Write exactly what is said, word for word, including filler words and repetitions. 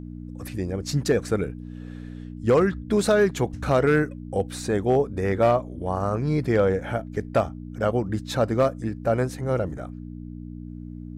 어떻게 되냐면 진짜 역사를 열두 살 조카를 없애고 내가 왕이 되어야겠다라고 리차드가 일단은 생각을 합니다.